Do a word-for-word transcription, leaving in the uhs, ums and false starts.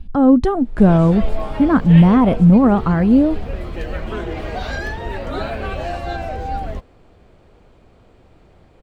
Oh, don't go. You're not mad at Nora, are you?